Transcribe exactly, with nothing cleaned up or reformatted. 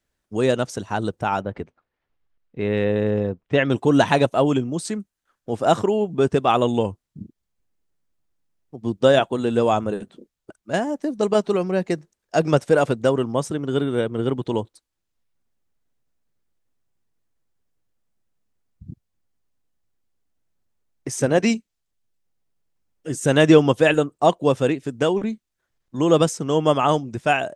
وهي نفس الحل بتاعها ده كده. إيه، بتعمل كل حاجة في أول الموسم، وفي آخره بتبقى على الله، وبتضيع كل اللي هو عملته. ما تفضل بقى طول عمرها كده، أجمد فرقة في الدوري المصري من غير من غير بطولات. السنة دي السنة دي هم فعلا أقوى فريق في الدوري، لولا بس إن هم معاهم دفاع